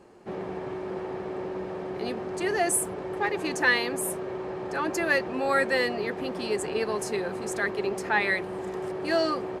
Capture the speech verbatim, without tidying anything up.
And you do this quite a few times. Don't do it more than your pinky is able to. If you start getting tired, you'll